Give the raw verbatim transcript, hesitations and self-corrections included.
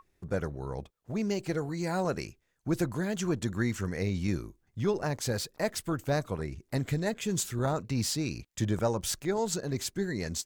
A better world, we make it a reality. With a graduate degree from A U, you'll access expert faculty and connections throughout D C to develop skills and experience